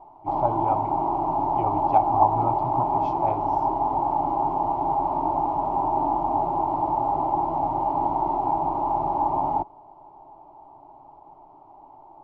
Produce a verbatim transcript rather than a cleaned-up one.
felüljavítsák a hangulatunkat, és ez